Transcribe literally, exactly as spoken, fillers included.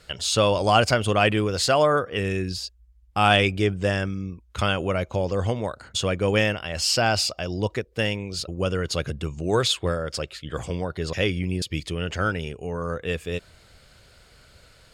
And so a lot of times what I do with a seller is I give them kind of what I call their homework. So I go in, I assess, I look at things, whether it's like a divorce where it's like your homework is, hey, you need to speak to an attorney, or if it